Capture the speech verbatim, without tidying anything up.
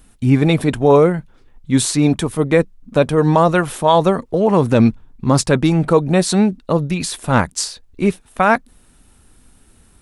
Even if it were, you seem to forget that her mother, father, all of them must have been cognizant of these facts, if fact